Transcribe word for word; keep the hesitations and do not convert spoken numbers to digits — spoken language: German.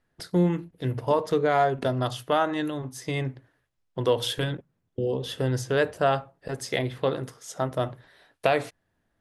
tun, in Portugal, dann nach Spanien umziehen und auch schön, so schönes Wetter. Hört sich eigentlich voll interessant an. Darf ich